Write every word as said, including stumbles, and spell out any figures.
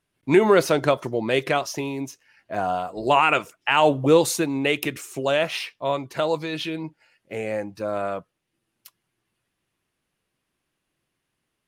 numerous uncomfortable makeout scenes, a uh, lot of Al Wilson naked flesh on television, and uh,